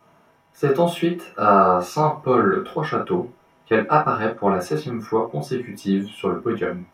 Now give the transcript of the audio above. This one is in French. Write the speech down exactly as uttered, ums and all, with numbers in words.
C'est ensuite à Saint-Paul-Trois-Châteaux qu'elle apparaît pour la septième fois consécutive sur le podium.